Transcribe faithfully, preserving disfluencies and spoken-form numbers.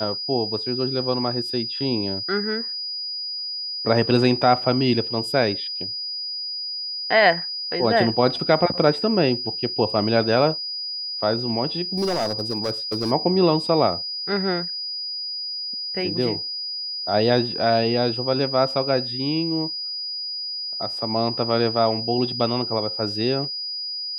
pô, vocês dois levando uma receitinha Uhum. pra representar a família Francesca. É, pois Pô, a gente não é. pode ficar pra trás também, porque, pô, a família dela faz um monte de comida lá, vai fazer, vai fazer uma comilança lá, Uhum. Entendi. entendeu? Aí a, aí a Jo vai levar salgadinho, a Samantha vai levar um bolo de banana que ela vai fazer.